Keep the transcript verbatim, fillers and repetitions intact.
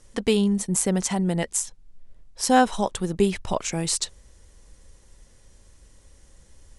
the beans and simmer ten minutes. Serve hot with a beef pot roast.